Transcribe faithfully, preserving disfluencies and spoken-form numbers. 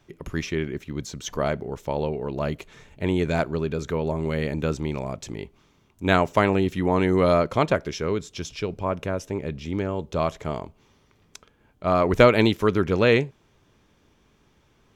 appreciate it if you would subscribe or follow or like. Any of that really does go a long way and does mean a lot to me. Now, finally, if you want to uh, contact the show, it's just chill podcasting at gmail dot com. Uh, without any further delay,